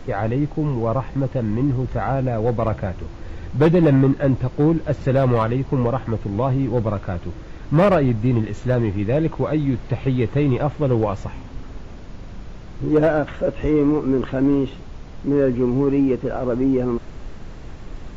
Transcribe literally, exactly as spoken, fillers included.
عليكم ورحمة منه تعالى وبركاته، بدلا من أن تقول السلام عليكم ورحمة الله وبركاته. ما رأي الدين الإسلامي في ذلك، وأي التحيتين أفضل وأصح؟ يا أخ فتحي مؤمن خميس من الجمهورية العربية